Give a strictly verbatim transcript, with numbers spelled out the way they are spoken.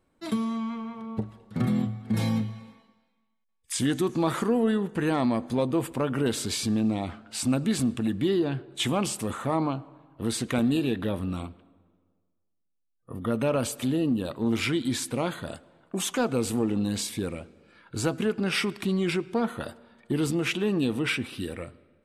Цветут махровые упрямо плодов прогресса семена, снобизм плебея, чванство хама, высокомерие говна. В года растления, лжи и страха узка дозволенная сфера, запретные шутки ниже паха и размышления выше хера.